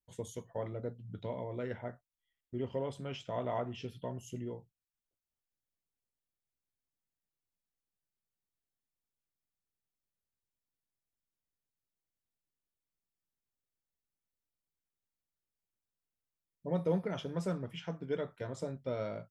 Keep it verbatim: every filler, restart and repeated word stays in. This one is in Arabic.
رخصة الصبح ولا اجدد بطاقه ولا اي حاجه. يقول لي خلاص ماشي تعالى عادي الشيفت بتاع نص اليوم. طبعا انت ممكن عشان مثلا ما فيش حد غيرك، يعني مثلا انت